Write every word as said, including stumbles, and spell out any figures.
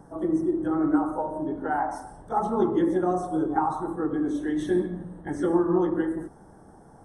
Some things get done and not fall through the cracks. God's really gifted us with a pastor for administration, and so we're really grateful.